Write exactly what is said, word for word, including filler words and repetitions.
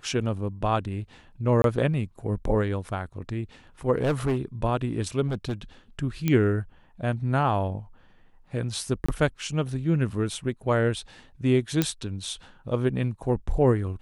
action of a body, nor of any corporeal faculty, for every body is limited to here and now. Hence the perfection of the universe requires the existence of an incorporeal